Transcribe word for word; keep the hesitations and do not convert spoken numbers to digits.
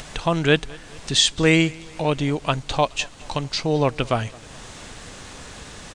one hundred display, audio and touch controller device.